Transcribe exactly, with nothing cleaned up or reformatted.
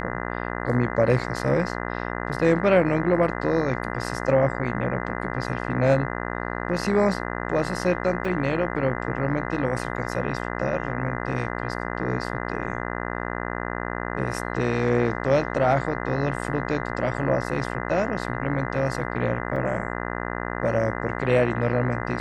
con mi pareja, ¿sabes? Pues también para no englobar todo de que pues es trabajo y dinero, porque pues al final, pues sí vamos, vas a hacer tanto dinero, pero pues realmente lo vas a alcanzar a disfrutar, realmente crees que todo eso te, este, todo el trabajo, todo el fruto de tu trabajo lo vas a disfrutar o simplemente vas a crear para, para por crear y no realmente